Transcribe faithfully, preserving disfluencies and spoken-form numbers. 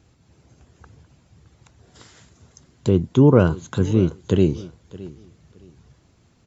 ты дура скажи три